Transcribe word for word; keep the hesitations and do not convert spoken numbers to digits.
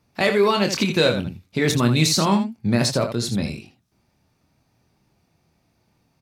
Hey everyone, it's Keith Urban. Here's my new song, Messed Up As Me.